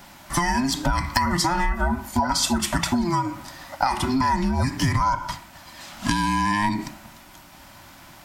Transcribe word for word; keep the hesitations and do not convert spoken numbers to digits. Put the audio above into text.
These bent things anywhere, fast switch between them, have to manually get up. And